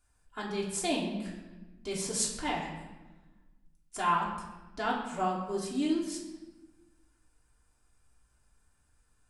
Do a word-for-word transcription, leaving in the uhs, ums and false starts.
and they think, they suspect that that drug was used